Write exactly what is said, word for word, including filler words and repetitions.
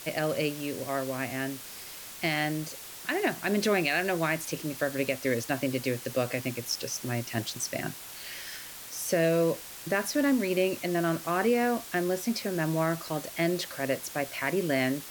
L A U R Y N. And I don't know, I'm enjoying it. I don't know why it's taking me forever to get through. It's nothing to do with the book. I think it's just my attention span. So that's what I'm reading. And then on audio, I'm listening to a memoir called End Credits by Patty Lynn.